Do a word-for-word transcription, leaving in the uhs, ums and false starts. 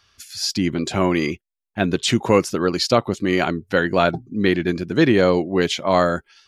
Steve and Tony. And the two quotes that really stuck with me, I'm very glad made it into the video, which are